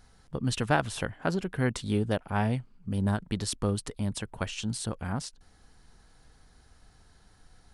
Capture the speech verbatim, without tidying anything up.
But Mister Vavasor, has it occurred to you that I may not be disposed to answer questions so asked?